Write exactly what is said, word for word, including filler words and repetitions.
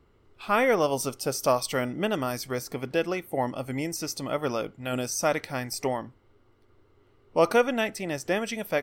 Higher levels of testosterone minimize risk of a deadly form of immune system overload known as cytokine storm. While COVID nineteen has damaging effects